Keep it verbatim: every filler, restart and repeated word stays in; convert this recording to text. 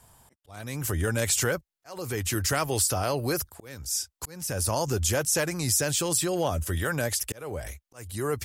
Planning for your next trip? Elevate your travel style with Quince. Quince has all the jet-setting essentials you'll want for your next getaway, like European